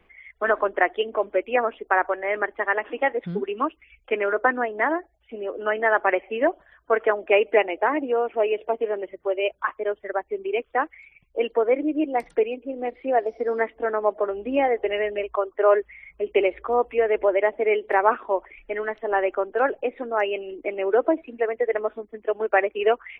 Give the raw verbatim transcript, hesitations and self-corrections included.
bueno, contra quién competíamos, y para poner en marcha Galáctica descubrimos ¿Mm? que en Europa no hay nada, no hay nada parecido, porque aunque hay planetarios o hay espacios donde se puede hacer observación directa, el poder vivir la experiencia inmersiva de ser un astrónomo por un día, de tener en el control el telescopio, de poder hacer el trabajo en una sala de control, eso no hay en, en Europa, y simplemente tenemos un centro muy parecido